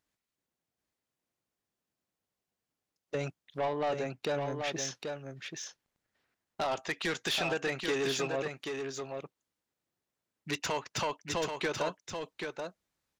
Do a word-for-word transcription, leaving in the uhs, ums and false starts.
Denk, vallahi denk, denk gelmemişiz. Vallahi denk gelmemişiz. Artık yurt dışında Artık denk yurt geliriz dışında umarım. Denk geliriz umarım. Bir Tok Tok Tokyo'dan Tokyo'dan